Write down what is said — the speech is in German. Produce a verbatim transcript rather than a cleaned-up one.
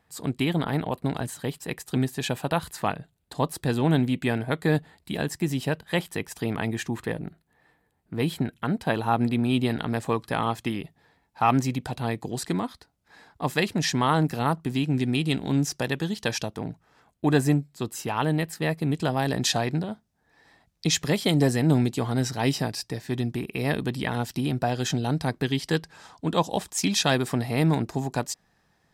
und deren Einordnung als rechtsextremistischer Verdachtsfall, trotz Personen wie Björn Höcke, die als gesichert rechtsextrem eingestuft werden. Welchen Anteil haben die Medien am Erfolg der AfD? Haben sie die Partei groß gemacht? Auf welchem schmalen Grat bewegen wir Medien uns bei der Berichterstattung? Oder sind soziale Netzwerke mittlerweile entscheidender? Ich spreche in der Sendung mit Johannes Reichert, der für den B R über die AfD im Bayerischen Landtag berichtet und auch oft Zielscheibe von Häme und Provokation